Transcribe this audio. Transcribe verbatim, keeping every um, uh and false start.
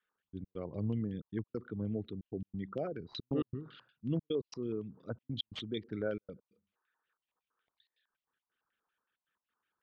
anume, eu cred că mai mult în comunicare, să nu, uh-huh. nu vreau să atingem subiectele alea